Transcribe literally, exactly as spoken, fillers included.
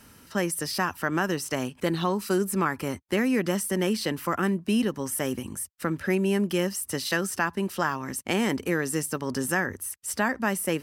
place to shop for Mother's Day than Whole Foods Market. They're your destination for unbeatable savings, from premium gifts to show-stopping flowers and irresistible desserts. Start by saving